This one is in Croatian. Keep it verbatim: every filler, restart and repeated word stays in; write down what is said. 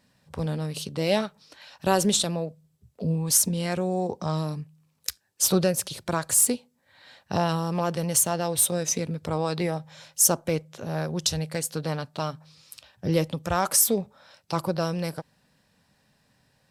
puno novih ideja. Razmišljamo u, u smjeru uh, studentskih praksi. Uh, Mladen je sada u svojoj firmi provodio sa pet uh, učenika i studenata ljetnu praksu, tako da neka